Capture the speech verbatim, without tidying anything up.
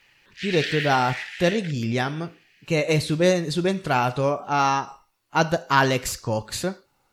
diretto da Terry Gilliam, che è subentrato a, ad Alex Cox,